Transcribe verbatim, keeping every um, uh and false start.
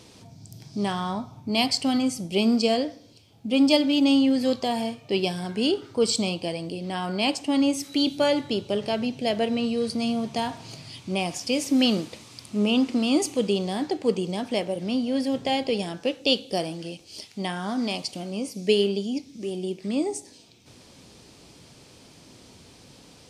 Now next one is brinjal. Brinjal भी नहीं use होता है तो यहाँ भी कुछ नहीं करेंगे। Now next one is people. People का भी फ्लेवर में यूज़ नहीं होता। Next is mint. Mint means पुदीना, तो पुदीना फ्लेवर में यूज़ होता है तो यहाँ पे टिक करेंगे। Now next one is bay leaf. Bay leaf means